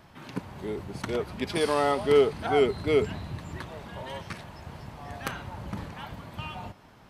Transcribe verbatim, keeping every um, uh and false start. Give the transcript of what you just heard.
Good, the steps. Get your head around. Good, good, good.